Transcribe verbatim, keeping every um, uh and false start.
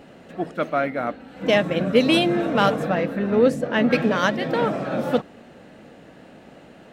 Spruch dabei gehabt. Der Wendelin war zweifellos ein Begnadeter.